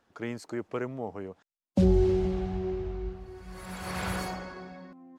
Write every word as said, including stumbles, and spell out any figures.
українською перемогою.